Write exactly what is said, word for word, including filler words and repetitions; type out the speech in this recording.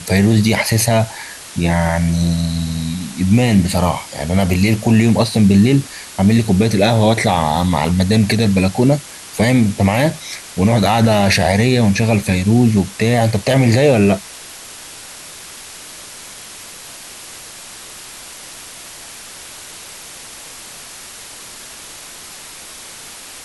فيروز دي حاسسها يعني ادمان بصراحه. يعني انا بالليل كل يوم اصلا بالليل اعمل لي كوبايه القهوه واطلع مع المدام كده البلكونه، فاهم انت معايا، ونقعد قعده شاعريه ونشغل فيروز وبتاع. انت بتعمل زي ولا لا؟